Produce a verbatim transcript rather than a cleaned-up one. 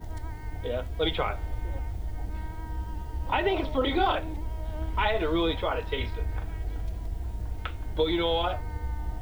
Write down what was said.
Yeah, let me try it. I think it's pretty good. I had to really try to taste it. But you know what?